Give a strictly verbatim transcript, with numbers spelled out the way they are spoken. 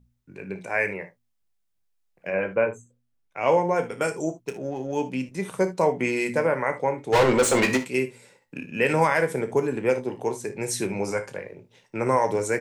الامتحان يعني. آه بس اه والله ب- ب- وبت- و- وبيديك خطة وبيتابع معاك واحد تو واحد، مثلا بيديك ايه، لان هو عارف ان كل اللي بياخدوا الكورس نسيوا المذاكرة يعني، ان انا اقعد واذاكر